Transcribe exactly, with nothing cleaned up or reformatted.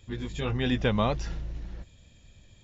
Widzów wciąż mieli temat.